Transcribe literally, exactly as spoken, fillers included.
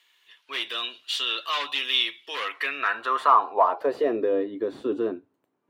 魏登是奥地利布尔根兰州上瓦特县的一个市镇。